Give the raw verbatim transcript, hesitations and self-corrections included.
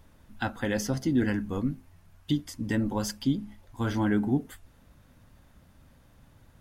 Après la sortie de l'album, Pete Dembrowski rejoint le groupe.